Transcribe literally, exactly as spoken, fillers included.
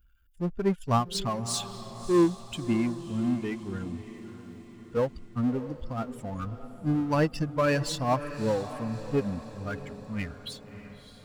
Flippity Flop's house proved to be one big room, built under the platform and lighted by a soft glow from hidden electric lamps.